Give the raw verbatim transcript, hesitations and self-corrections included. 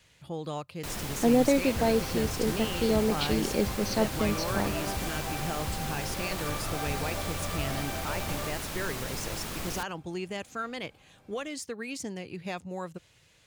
Hold all kids to the same Another device used in taxiometry is the subference class. Minorities cannot be held to high standards the way white kids can, and I think that's very racist because I don't believe that for a minute. What is the reason that you have more of the